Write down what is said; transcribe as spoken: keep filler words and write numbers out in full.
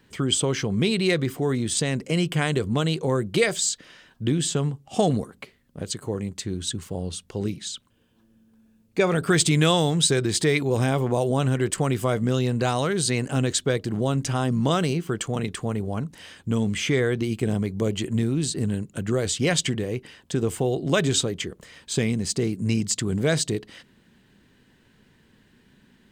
through social media before you send any kind of money or gifts. Do some homework. That's according to Sioux Falls Police. Governor Kristi Noem said the state will have about one hundred twenty-five million dollars in unexpected one-time money for twenty twenty-one. Noem shared the economic budget news in an address yesterday to the full legislature, saying the state needs to invest it